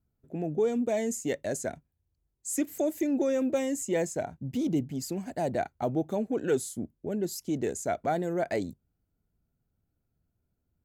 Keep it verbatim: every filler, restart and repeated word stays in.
kuma goyon bayan siyasa. Siffofin goyon bayan siyasa B da B sun haɗa da abokan hulɗarsu wanda suke da saɓanin ra'ayi.